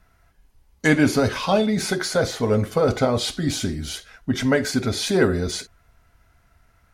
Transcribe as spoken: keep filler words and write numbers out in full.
It is a highly successful and fertile species, which makes it a serious